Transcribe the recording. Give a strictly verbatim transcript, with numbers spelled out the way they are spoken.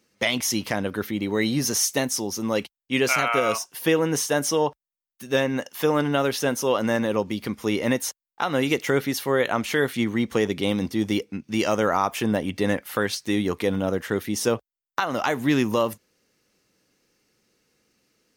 Banksy kind of graffiti where he uses stencils and like you just have oh. to fill in the stencil, then fill in another stencil, and then it'll be complete. And it's, I don't know, you get trophies for it. I'm sure if you replay the game and do the the other option that you didn't first do, you'll get another trophy. So I don't know. I really love